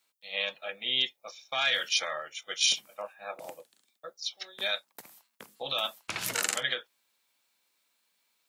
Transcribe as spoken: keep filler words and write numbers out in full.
And I need a fire charge, which I don't have all the parts for yet. Hold on. I'm gonna get...